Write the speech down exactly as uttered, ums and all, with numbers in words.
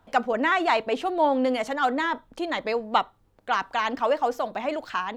กับหัวหน้าใหญ่ไปชั่วโมงนึงเนี่ยฉันเอาหน้าที่ไหนไปแบบกราบกรานเขาให้เขาส่งไปให้ลูกค้า